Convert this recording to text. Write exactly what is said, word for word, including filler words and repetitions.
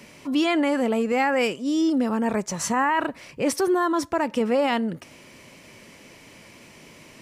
Viene de la idea de, y me van a rechazar. Esto es nada más para que vean